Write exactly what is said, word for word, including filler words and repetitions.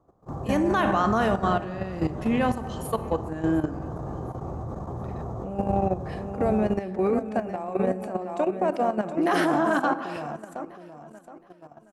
옛날 만화 영화를 빌려서 봤었거든. 오, 그러면은 목욕탕 나오면서 쫑파도 하나 물고 나왔어?